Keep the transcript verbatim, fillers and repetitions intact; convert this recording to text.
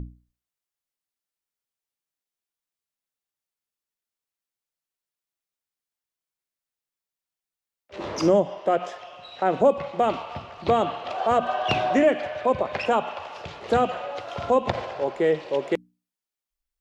No, touch. And hop, bump, bump, up, direct, hoppa, tap, tap, hop. Okay, okay.